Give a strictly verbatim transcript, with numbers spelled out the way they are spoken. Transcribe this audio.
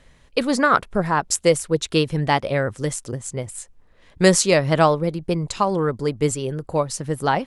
It was not, perhaps, this which gave him that air of listlessness. Monsieur had already been tolerably busy in the course of his life,